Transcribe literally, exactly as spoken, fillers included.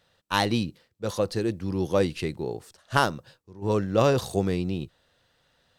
علی به خاطر دروغایی که گفت، هم روح الله خمینی